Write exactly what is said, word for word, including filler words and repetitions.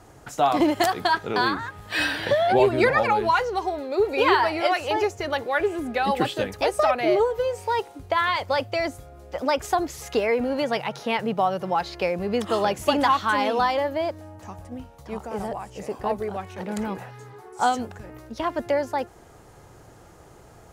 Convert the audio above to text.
Stop. Like, literally. Like, you, you're not gonna watch the whole movie, yeah, but you're like, like interested. Like, where does this go? What's the twist it's like on it? Movies like that, like there's like some scary movies. Like I can't be bothered to watch scary movies, but like seeing but the highlight of it. Talk to me. Talk, you gotta that, watch it. Is it good? I'll rewatch it. I don't know. Um, so good. Yeah, but there's like